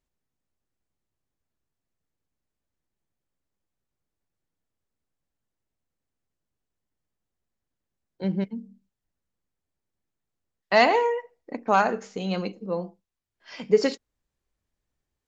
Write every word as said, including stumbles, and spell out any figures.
Uhum. É, é claro que sim, é muito bom. Deixa eu te...